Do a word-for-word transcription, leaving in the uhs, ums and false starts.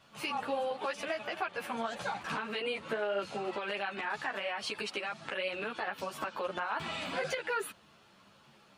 Fiind cu costurile foarte frumos. Am venit uh, cu colega mea care a și câștigat premiul care a fost acordat. Încercăm să